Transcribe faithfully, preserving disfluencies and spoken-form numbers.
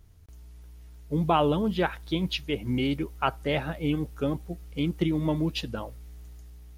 Um balão de ar quente vermelho aterra em um campo entre uma multidão.